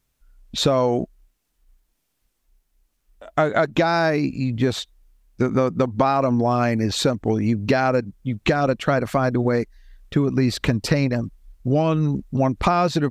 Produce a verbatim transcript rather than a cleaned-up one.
So a, a guy, you just, the, the, the bottom line is simple. You've got to, you've got to try to find a way to at least contain him. One, one positive